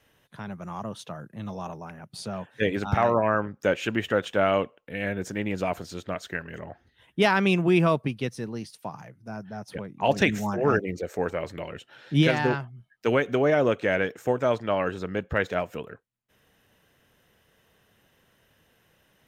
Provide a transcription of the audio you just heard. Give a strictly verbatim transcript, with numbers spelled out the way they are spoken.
kind of an auto start in a lot of lineups. So yeah, he's a power uh, arm that should be stretched out, and it's an Indians offense that does not scare me at all. Yeah, I mean, we hope he gets at least five. That that's yeah, what I'll what take four innings at four thousand dollars. Yeah, the, the way the way I look at it, four thousand dollars is a mid-priced outfielder.